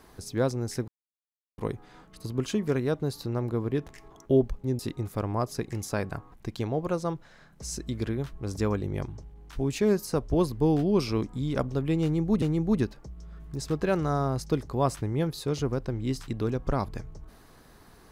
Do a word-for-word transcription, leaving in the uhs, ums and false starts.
связанные с игрой, что с большой вероятностью нам говорит об недостатке информации инсайда. Таким образом, с игры сделали мем. Получается, пост был ложью и обновления не будет, не будет. Несмотря на столь классный мем, все же в этом есть и доля правды.